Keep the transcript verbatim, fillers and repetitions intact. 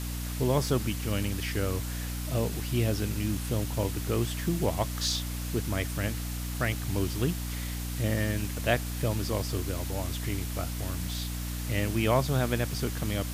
will also be joining the show. Uh, he has a new film called The Ghost Who Walks with my friend Frank Mosley, and that film is also available on streaming platforms. And we also have an episode coming up